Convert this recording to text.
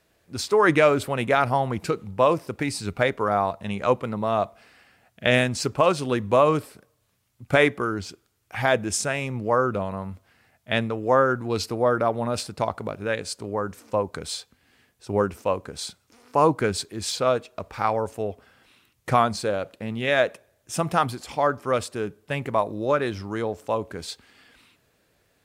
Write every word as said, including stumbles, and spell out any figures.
The story goes, when he got home, he took both the pieces of paper out and he opened them up. And supposedly both papers had the same word on them. And the word was the word I want us to talk about today. It's the word focus. It's the word focus. Focus is such a powerful concept. And yet, sometimes it's hard for us to think about what is real focus.